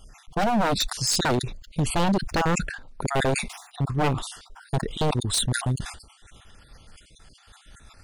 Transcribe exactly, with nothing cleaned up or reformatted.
When he reached the sea, he found it dark, grey, and rough, and evil-smelling.